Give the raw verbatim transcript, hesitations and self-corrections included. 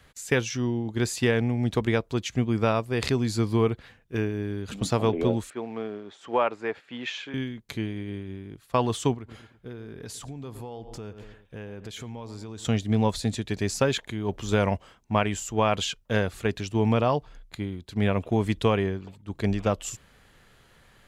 Sérgio Graciano, muito obrigado pela disponibilidade. É realizador eh, responsável pelo filme Soares é Fixe, que fala sobre eh, a segunda volta eh, das famosas eleições de mil novecentos e oitenta e seis, que opuseram Mário Soares a Freitas do Amaral, que terminaram com a vitória do candidato